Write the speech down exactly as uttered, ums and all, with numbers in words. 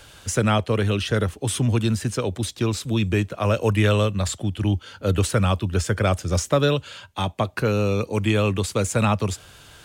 Senátor Hilšer v osm hodin sice opustil svůj byt, ale odjel na skútru do Senátu, kde se krátce zastavil a pak odjel do své senátorské